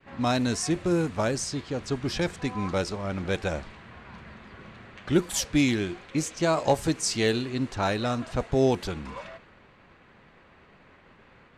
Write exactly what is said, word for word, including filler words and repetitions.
Meine Sippe weiß sich ja zu beschäftigen bei so einem Wetter. Glücksspiel ist ja offiziell in Thailand verboten.